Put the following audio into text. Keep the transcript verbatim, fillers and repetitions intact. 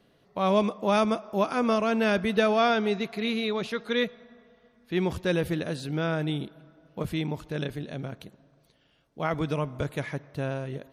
وأمرنا بدوام ذكره وشكره في مختلف الأزمان وفي مختلف الأماكن. واعبد ربك حتى يأتي